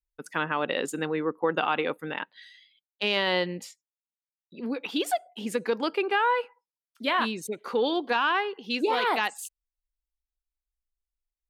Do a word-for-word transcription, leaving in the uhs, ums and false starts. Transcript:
That's kind of how it is. And then we record the audio from that. And he's a, he's a good looking guy. Yeah. He's a cool guy. He's yes. like got